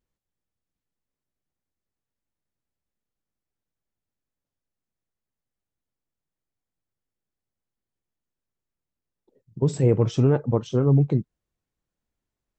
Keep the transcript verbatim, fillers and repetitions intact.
بص، هي برشلونه برشلونه ممكن